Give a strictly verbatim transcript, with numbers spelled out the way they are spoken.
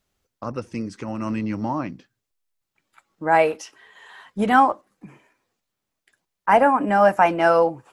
other things going on in your mind. Right. You know, I don't know if I know